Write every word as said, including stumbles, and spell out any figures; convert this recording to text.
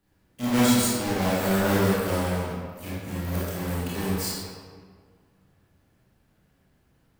You mentioned something like earlier about you being working with kids.